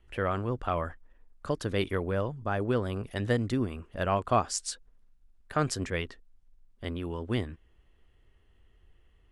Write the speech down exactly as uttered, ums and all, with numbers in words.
Pure on willpower. Cultivate your will by willing and then doing at all costs. Concentrate, and you will win.